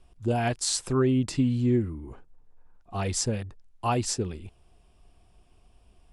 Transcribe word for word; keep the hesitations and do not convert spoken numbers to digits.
That's three to you, I said icily.